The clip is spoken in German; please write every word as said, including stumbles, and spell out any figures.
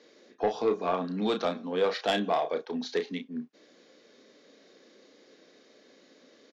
Epoche waren nur dank neuer Steinbearbeitungstechniken